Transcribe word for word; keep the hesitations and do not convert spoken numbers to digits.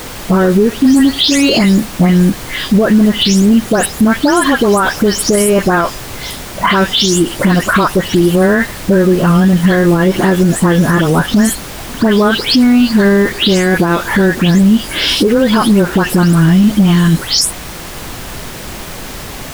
Barabuki ministry and, and what ministry means, but Marcella has a lot to say about how she kind of caught the fever early on in her life as an, as an adolescent. I loved hearing her share about her journey. It really helped me reflect on mine, and